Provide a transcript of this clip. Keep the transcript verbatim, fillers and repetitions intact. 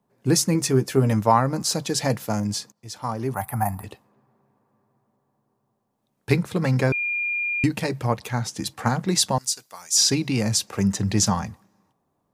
Listening to it through an environment such as headphones is highly recommended. Pink Flamingo U K podcast is proudly sponsored by C D S Print and Design.